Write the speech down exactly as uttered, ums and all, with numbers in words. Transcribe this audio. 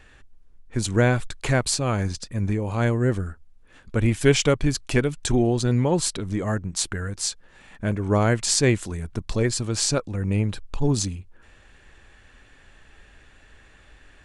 His raft capsized in the Ohio River, but he fished up his kit of tools and most of the ardent spirits, and arrived safely at the place of a settler named Posey.